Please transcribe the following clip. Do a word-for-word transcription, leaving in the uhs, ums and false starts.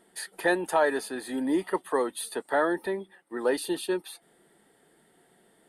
Ken Titus's unique approach to parenting, relationships,